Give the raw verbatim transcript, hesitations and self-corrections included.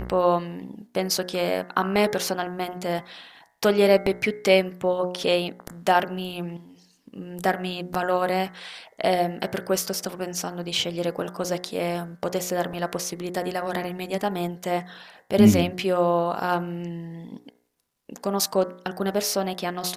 Tipo, penso che a me personalmente toglierebbe più tempo che darmi, darmi valore, ehm, e per questo stavo pensando di scegliere qualcosa che potesse darmi la possibilità di lavorare immediatamente. Per Mm. esempio, ehm, conosco alcune persone che hanno